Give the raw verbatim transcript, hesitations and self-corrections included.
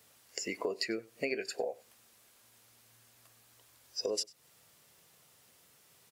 is equal to negative twelve. So let's